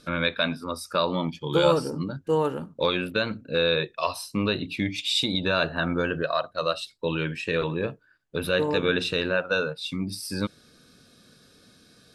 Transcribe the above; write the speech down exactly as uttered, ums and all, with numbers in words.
mekanizması kalmamış oluyor Doğru, aslında. doğru. O yüzden e, aslında iki üç kişi ideal. Hem böyle bir arkadaşlık oluyor, bir şey oluyor. Özellikle Doğru. böyle şeylerde de. Şimdi sizin